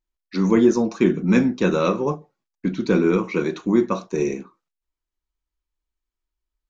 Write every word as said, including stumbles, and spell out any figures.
Je voyais entrer le même cadavre que tout à l'heure j'avais trouvé par terre.